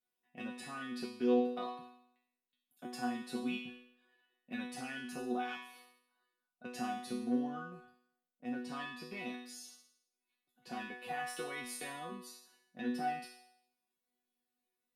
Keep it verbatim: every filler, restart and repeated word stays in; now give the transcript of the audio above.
and a time to build up, a time to weep and a time to laugh, a time to mourn and a time to dance, a time to cast away stones and a time to